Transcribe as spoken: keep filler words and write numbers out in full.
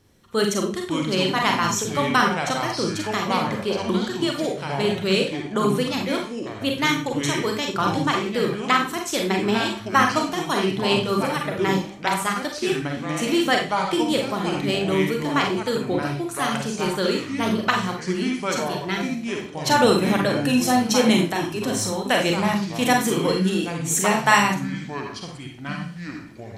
vừa chống thất thu thuế và đảm bảo sự công bằng cho các tổ chức cá nhân thực hiện đúng các nghĩa vụ về thuế đối với nhà nước. Việt Nam cũng trong bối cảnh có thương mại điện tử đang phát triển mạnh mẽ và công tác quản lý thuế đối với hoạt động này đã ra cấp thiết. Chính vì vậy, kinh nghiệm quản lý thuế đối với thương mại điện tử của các quốc gia trên thế giới là những bài học quý cho Việt Nam. Trao đổi về hoạt động kinh doanh trên nền tảng kỹ thuật số tại Việt Nam khi tham dự hội nghị ét giê a tê a.